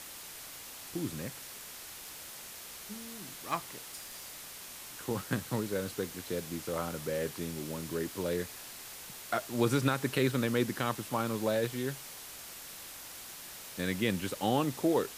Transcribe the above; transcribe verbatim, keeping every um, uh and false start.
Who's next? Ooh, Rockets. I wish I didn't expect the Chat to be so high on a bad team with one great player. Uh, was this not the case when they made the conference finals last year? And again, just on court,